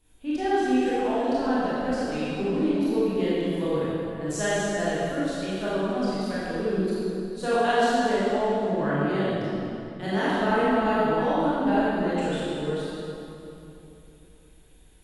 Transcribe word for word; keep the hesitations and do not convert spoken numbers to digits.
He tells Dietrich all the time that presently the winds will begin to blow him, and says that at first a fellow must expect to lose, so as to win all the more in the end, and that by and by will all come back with interest, of course.